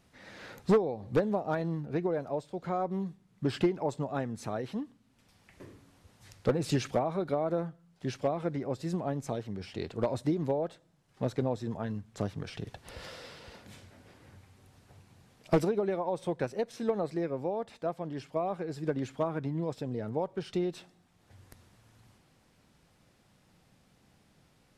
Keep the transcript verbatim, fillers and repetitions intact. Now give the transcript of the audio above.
So, wenn wir einen regulären Ausdruck haben, bestehend aus nur einem Zeichen, dann ist die Sprache gerade die Sprache, die aus diesem einen Zeichen besteht. Oder aus dem Wort, was genau aus diesem einen Zeichen besteht. Als regulärer Ausdruck das Epsilon, das leere Wort. Davon die Sprache ist wieder die Sprache, die nur aus dem leeren Wort besteht.